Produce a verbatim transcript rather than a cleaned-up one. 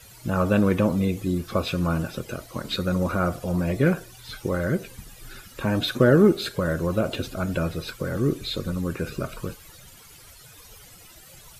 Now then we don't need the plus or minus at that point. So then we'll have omega squared times square root squared. Well, that just undoes a square root. So then we're just left with